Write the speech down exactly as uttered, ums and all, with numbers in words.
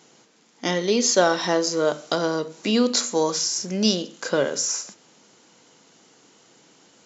And Lisa has a, a beautiful sneakers.